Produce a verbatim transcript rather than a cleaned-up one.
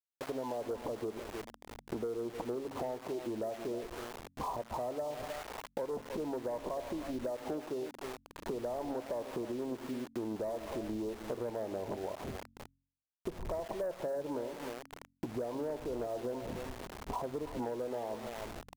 नमाज फजर दरुल खां के इलाके हथाला और उसके मुजाफाती इलाकों के सैलाब मुतासरीन की इमदाद के लिए रवाना हुआ। इस काफिला खैर में जामिया के नाज़िम हज़रत मौलाना